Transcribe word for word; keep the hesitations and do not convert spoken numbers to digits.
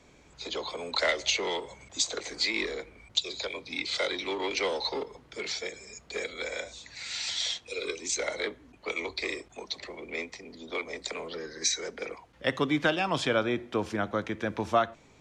che giocano un calcio di strategie, cercano di fare il loro gioco per, per eh, realizzare quello che molto probabilmente individualmente non realizzerebbero. Ecco, di Italiano si era detto fino a qualche tempo fa